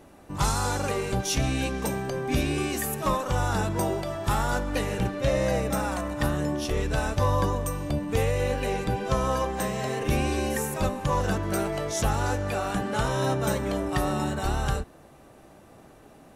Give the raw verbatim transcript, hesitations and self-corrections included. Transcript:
Arretxiko bizkorrago, aterpe bat antxe dago, Belengo herriz kanporata, sakana baino